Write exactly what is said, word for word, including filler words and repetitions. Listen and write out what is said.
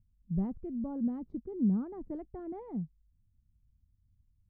Basket பால் மேட்சுக்கு நானா select ஆனேன்?